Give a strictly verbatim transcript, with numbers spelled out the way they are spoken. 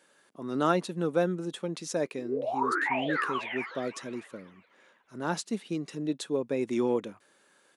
On the night of November the twenty-second, he was communicated with by telephone and asked if he intended to obey the order.